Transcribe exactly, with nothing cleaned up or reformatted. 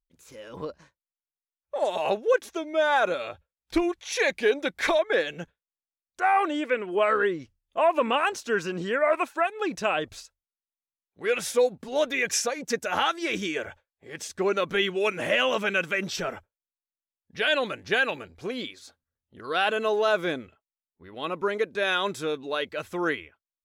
Two. Oh, what's the matter? Too chicken to come in? Don't even worry. All the monsters in here are the friendly types. We're so bloody excited to have you here. It's gonna be one hell of an adventure. Gentlemen, gentlemen, please. You're at an eleven. We want to bring it down to like a three.